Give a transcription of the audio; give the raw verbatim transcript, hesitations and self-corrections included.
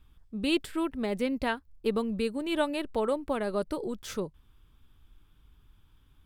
Beetroot magenta এবং বেগুনি রঙের পরম্পরাগত উৎস।